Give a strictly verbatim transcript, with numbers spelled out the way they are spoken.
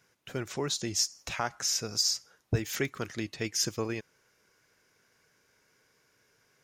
To enforce these taxes, they frequently take civilian